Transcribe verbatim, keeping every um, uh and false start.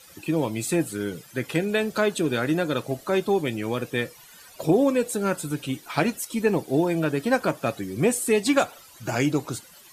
昨日は見せず、で、県連会長でありながら国会答弁に追われて、高熱が続き、張り付きでの応援ができなかったというメッセージが代読